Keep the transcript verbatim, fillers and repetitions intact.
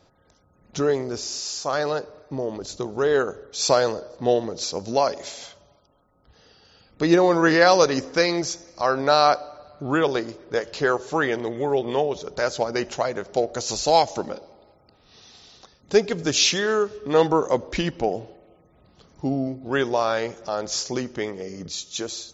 during the silent moments, the rare silent moments of life. But you know, in reality, things are not really that carefree, and the world knows it. That's why they try to focus us off from it. Think of the sheer number of people who rely on sleeping aids just